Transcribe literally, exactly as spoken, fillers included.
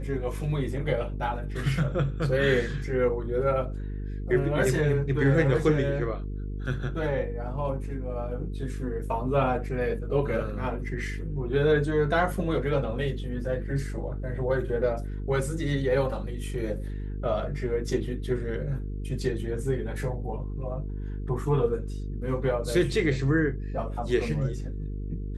这个父母已经给了很大的支持，所以这个我觉得，嗯，而且你比如说你的婚礼是吧？对，然后这个就是房子啊之类的都给了很大的支持。我觉得就是当然父母有这个能力继续在支持我，但是我也觉得我自己也有能力去呃这个解决就是去解决自己的生活和读书的问题，没有必要再。所以这个是不是也是你